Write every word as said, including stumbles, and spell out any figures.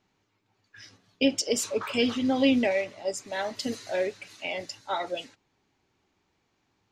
It is occasionally known as mountain oak and iron.